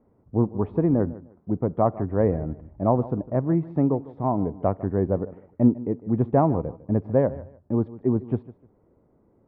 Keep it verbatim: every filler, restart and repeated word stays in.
We're, we're sitting there, we put Doctor Dre in, and all of a sudden, every single song that Doctor Dre's ever, and it, we just download it, and it's there. It was, it was just